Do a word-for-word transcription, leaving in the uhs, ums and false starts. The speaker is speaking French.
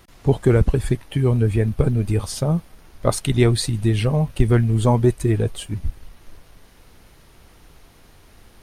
Pour que la préfecture ne vienne pas nous dire ça, parce qu'il y a aussi des gens qui veulent nous embêter là-dessus.